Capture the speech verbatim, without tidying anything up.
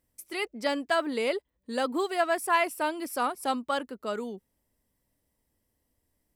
विस्तृत जनतब लेल लघु व्यवसाय सङ्घ सँ सम्पर्क करू।